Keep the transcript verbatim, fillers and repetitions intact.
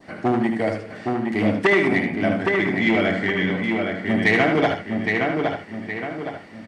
públicas que integren la perspectiva de género, integrándolas, integrándolas, integrándolas.